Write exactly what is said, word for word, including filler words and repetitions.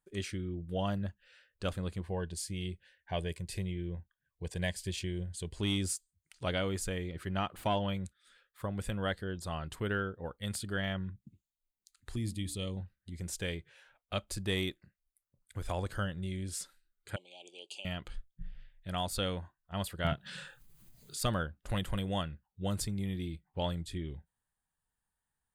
issue one. Definitely looking forward to see how they continue with the next issue. So please, like I always say, if you're not following From Within Records on Twitter or Instagram, please do so. You can stay up to date with all the current news coming out of their camp. And also, I almost forgot, Summer twenty twenty-one, Once in Unity Volume two.